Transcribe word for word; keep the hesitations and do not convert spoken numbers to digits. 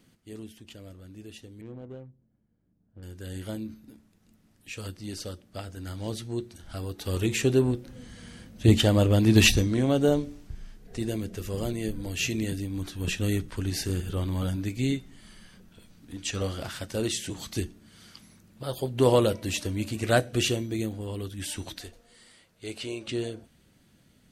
یه روز تو کمربندی داشتم می اومدم، دقیقاً شاید یه ساعت بعد نماز بود، هوا تاریک شده بود، توی کمربندی داشتم می اومدم، دیدم اتفاقاً یه ماشینی از این ماشینای پلیس راهنمارندگی این چراغ خطرش سوخته. بعد خب دو حالت داشتم، یکی که رد بشم بگم خب حالا دیگه سوخته، یکی این که